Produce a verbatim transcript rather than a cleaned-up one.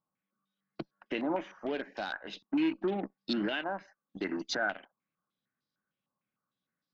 tenemos fuerza, espíritu y ganas de luchar.